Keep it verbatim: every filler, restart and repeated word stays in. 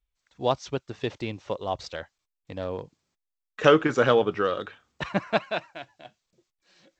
what's with the fifteen foot lobster? You know, coke is a hell of a drug.